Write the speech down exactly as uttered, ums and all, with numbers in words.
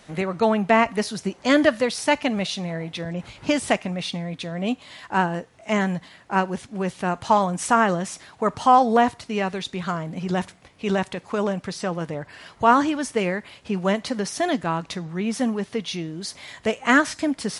They were going back. This was the end of their second missionary journey, his second missionary journey, uh, and uh, with with uh, Paul and Silas, where Paul left the others behind. He left he left Aquila and Priscilla there. While he was there, he went to the synagogue to reason with the Jews. They asked him to